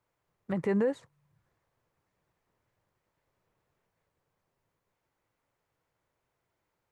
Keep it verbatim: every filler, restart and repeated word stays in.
¿Me entiendes?